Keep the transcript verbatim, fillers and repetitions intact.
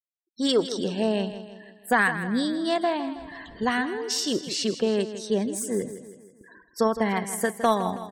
尤其是长年夜嘞，冷飕飕的天时，做得湿到